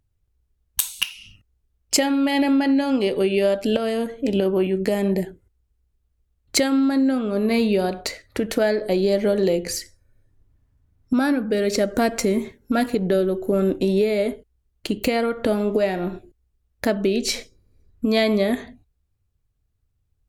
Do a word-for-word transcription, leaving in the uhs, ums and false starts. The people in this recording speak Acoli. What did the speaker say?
Cam mene ma nonge oyot loyo i lobo Uganda? Cam ma nongone yot tutwal aye Rolex. Man obedo capati ma kidolo kun iye kiketo tong gweno, kabic, nyanya.